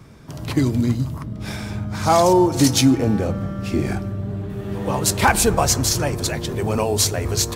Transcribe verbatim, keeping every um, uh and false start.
Kill me? How did you end up here? Well, I was captured by some slavers, actually. They weren't all slavers.